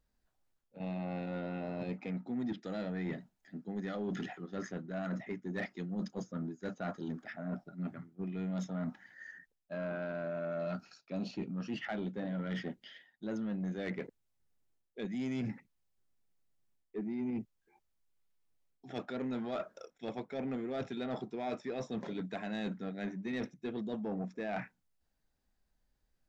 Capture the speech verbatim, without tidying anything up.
آه كان كوميدي بطريقة غبية، كان كوميدي أوي في الح- المسلسل ده. أنا ضحكت ضحك موت أصلا، بالذات ساعة الامتحانات لما كان بيقول له إيه مثلا. آه كانش مفيش حل تاني يا باشا، لازم نذاكر. اديني اديني فكرنا بوقت ففكرنا بالوقت اللي انا كنت بقعد فيه اصلا في الامتحانات، كانت الدنيا بتتقفل ضبه ومفتاح.